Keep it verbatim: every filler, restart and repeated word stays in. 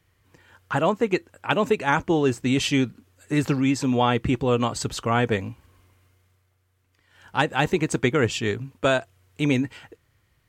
I don't think it. I don't think Apple is the issue. Is the reason why people are not subscribing. I, I think it's a bigger issue. But I mean,